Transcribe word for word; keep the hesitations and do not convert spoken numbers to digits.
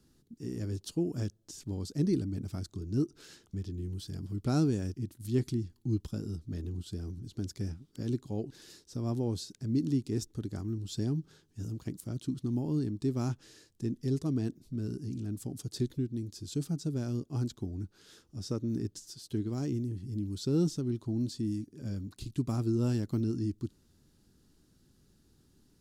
Jeg vil tro, at vores andel af mænd er faktisk gået ned med det nye museum. For vi plejede at være et virkelig udpræget mandemuseum. Hvis man skal være lidt grov, så var vores almindelige gæst på det gamle museum, vi havde omkring fyrre tusind om året, jamen det var den ældre mand med en eller anden form for tilknytning til søfartserhvervet og hans kone. Og sådan et stykke vej ind i, ind i museet, så ville konen sige, kig du bare videre, jeg går ned i butikken.